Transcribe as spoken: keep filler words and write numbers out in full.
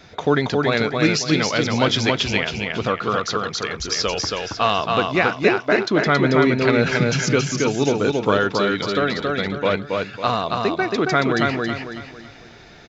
according to plan, at least, you know, as much as it can with our current circumstances. So, uh, but yeah, yeah, back to a time, I know we kind of discussed this a little bit prior to starting everything, but think back to a time where you